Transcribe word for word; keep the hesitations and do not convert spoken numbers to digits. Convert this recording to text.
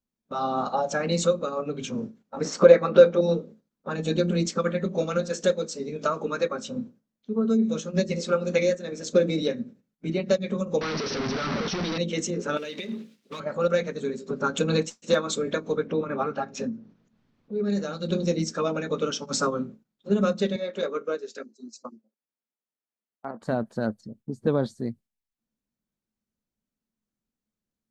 বা চাইনিজ হোক বা অন্য কিছু হোক। আমি বিশেষ করে এখন তো একটু মানে যদিও একটু রিচ খাবারটা একটু কমানোর চেষ্টা করছি, কিন্তু তাও কমাতে পারছি না। কি বলতো, ওই পছন্দের জিনিসগুলোর মধ্যে দেখা যাচ্ছে না, বিশেষ করে বিরিয়ানি। বিরিয়ানিটা আমি একটু কমানোর চেষ্টা করছি, কারণ প্রচুর বিরিয়ানি খেয়েছি সারা লাইফে, এবং এখনো প্রায় খেতে চলেছি। তো তার জন্য দেখছি যে আমার শরীরটা খুব একটু মানে ভালো থাকছে না। ওই মানে জানো তো তুমি যে রিচ খাবার মানে কতটা সমস্যা হয়, ওই জন্য ভাবছি এটাকে একটু অ্যাভয়েড করার চেষ্টা করছি রিচ খাবার। আচ্ছা আচ্ছা আচ্ছা, বুঝতে পারছি।